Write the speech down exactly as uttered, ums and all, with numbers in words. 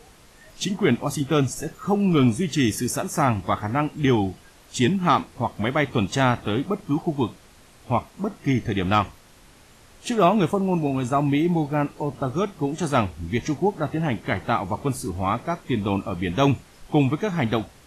Chính quyền Washington sẽ không ngừng duy trì sự sẵn sàng và khả năng điều chiến hạm hoặc máy bay tuần tra tới bất cứ khu vực hoặc bất kỳ thời điểm nào. Trước đó, người phát ngôn Bộ Ngoại giao Mỹ Morgan Ortagus cũng cho rằng việc Trung Quốc đang tiến hành cải tạo và quân sự hóa các tiền đồn ở Biển Đông cùng với các hành động